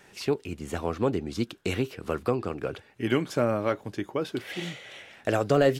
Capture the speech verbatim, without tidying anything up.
et des arrangements des musiques Erich Wolfgang Korngold. Et donc ça a raconté quoi ce film ? Alors dans la vie